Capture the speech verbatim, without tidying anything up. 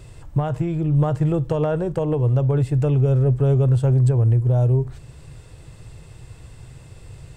माथि माथिल्लो तला नै तल्लो भन्दा बढी शीतल गरेर प्रयोग गर्न सकिन्छ भन्ने कुराहरू